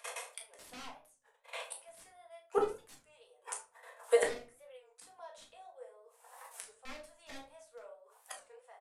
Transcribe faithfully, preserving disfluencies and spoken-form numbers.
And besides, he considered it quite expedient, without exhibiting too much ill will, to find to the end his role as confessor.